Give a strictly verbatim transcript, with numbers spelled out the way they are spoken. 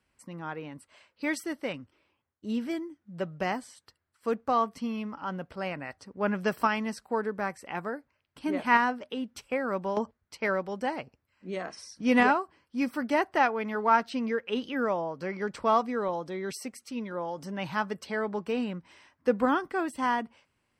listening audience. Here's the thing. Even the best football team on the planet, one of the finest quarterbacks ever, can yeah. have a terrible, terrible day. Yes. You know, yeah. you forget that when you're watching your eight-year-old or your twelve-year-old or your sixteen-year-old and they have a terrible game. The Broncos had